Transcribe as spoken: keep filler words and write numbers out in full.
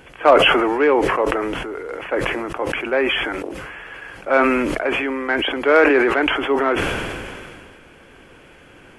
touch with the real problems affecting the population. Um, as you mentioned earlier, the event was organized